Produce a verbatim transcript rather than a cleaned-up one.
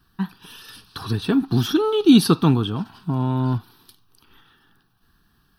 도대체 무슨 일이 있었던 거죠? 어,